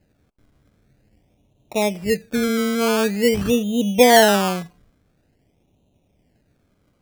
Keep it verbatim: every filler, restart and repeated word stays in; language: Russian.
Как же ты меня уже заедал.